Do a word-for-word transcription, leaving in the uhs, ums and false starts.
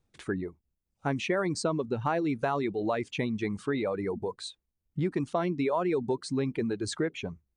for you. I'm sharing some of the highly valuable life-changing free audiobooks. You can find the audiobooks link in the description.